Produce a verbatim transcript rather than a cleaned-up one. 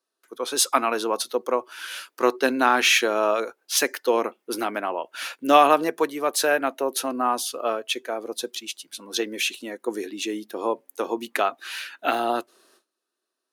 to si zanalyzovat, co to pro, pro ten náš uh, sektor znamenalo. No a hlavně podívat se na to, co nás uh, čeká v roce příštím. Samozřejmě všichni jako vyhlížejí toho, toho víka. Uh,